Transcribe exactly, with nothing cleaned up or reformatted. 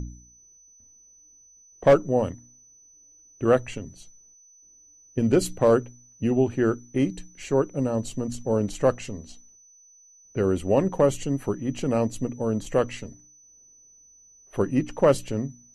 Part one. Directions. In this part, you will hear eight short announcements or instructions. There is one question for each announcement or instruction. For each question,